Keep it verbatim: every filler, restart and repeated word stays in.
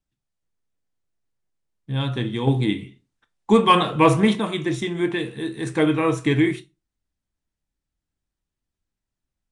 Ja, der Yogi. Gut, man, was mich noch interessieren würde, äh, es gab ja da das Gerücht,